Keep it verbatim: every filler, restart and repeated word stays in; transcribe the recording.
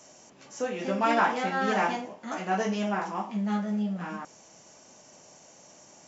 So you don't mind lah Candy lah, another name lah hor. Another name ah.